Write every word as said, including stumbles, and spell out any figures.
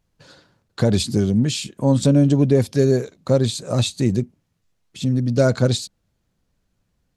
karıştırılmış. on sene önce bu defteri karış açtıydık. Şimdi bir daha karış